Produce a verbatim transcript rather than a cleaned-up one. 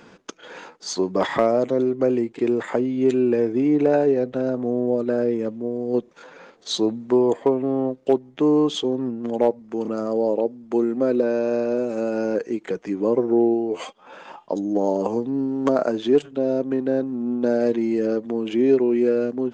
സുബ്ഹാനൽ മലിക്കിൽ ഹയ്യിൽ ലദീ ലാ യനാമു വലാ യമൂത് സുബ്ബൂഹുൻ ഖുദ്ദൂസുൻ റബ്ബുനാ വറബ്ബുൽ മലായികതി വറൂഹ് اللهم أجرنا من النار يا مجير يا مجير